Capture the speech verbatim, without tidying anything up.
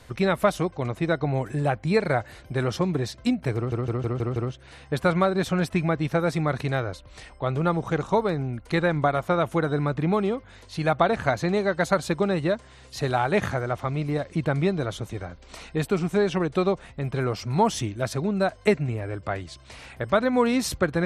Burkina Faso, conocida como la tierra de los hombres íntegros, estas madres son estigmatizadas y marginadas. Cuando una mujer joven queda embarazada fuera del matrimonio, si la pareja se niega a casarse con ella, se la aleja de la familia y también de la sociedad. Esto sucede sobre todo entre los Mosi, la segunda etnia del país. El padre Maurice pertenece